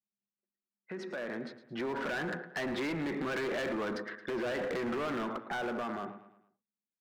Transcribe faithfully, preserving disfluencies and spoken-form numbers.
His parents, Joe Frank and Jane McMurray Edwards, reside in Roanoke, Alabama.